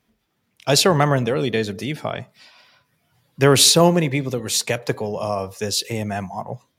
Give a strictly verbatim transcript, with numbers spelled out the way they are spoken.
I still remember in the early days of DeFi, there were so many people that were skeptical of this A M M model.